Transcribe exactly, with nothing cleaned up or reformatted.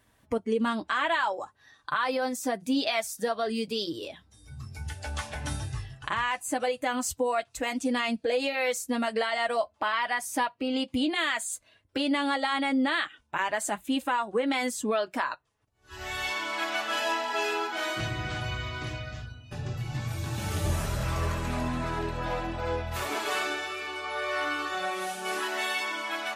limang araw ayon sa D S W D. At sa balitang sport, twenty-nine players na maglalaro para sa Pilipinas pinangalanan na para sa FIFA Women's World Cup.